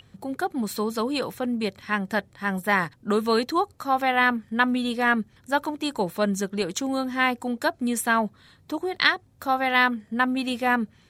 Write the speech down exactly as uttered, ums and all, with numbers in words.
cung cấp một số dấu hiệu phân biệt hàng thật, hàng giả đối với thuốc Coveram năm mi-li-gam do Công ty Cổ phần Dược liệu Trung ương hai cung cấp như sau. Thuốc huyết áp Coveram năm mi-li-gam